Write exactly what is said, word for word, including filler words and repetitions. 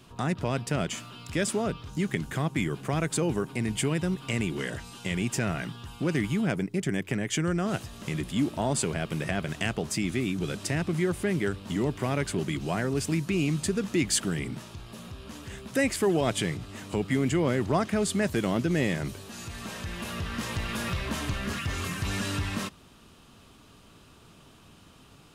iPod Touch. Guess what? You can copy your products over and enjoy them anywhere, anytime, whether you have an internet connection or not. And if you also happen to have an Apple T V, with a tap of your finger, your products will be wirelessly beamed to the big screen. Thanks for watching. Hope you enjoy Rockhouse Method on Demand.